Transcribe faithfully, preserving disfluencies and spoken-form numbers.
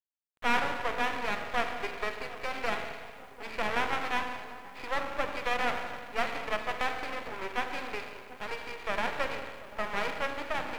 तारुपदान यांपास दिग्दर्शित केल्ल्या विशाला वांगडा शिवम पतीधरम या चित्रपटात तिणें भुमिका केल्ली आनी ती सरासरी कमाई करता ती